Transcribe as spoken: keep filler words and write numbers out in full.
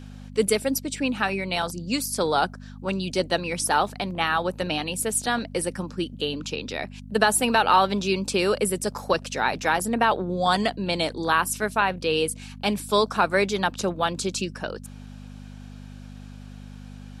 The difference between how your nails used to look when you did them yourself and now with the Mani system is a complete game changer. The best thing about Olive and June too is it's a quick dry. Dries in about one minute, lasts for five days, and full coverage in up to one to two coats.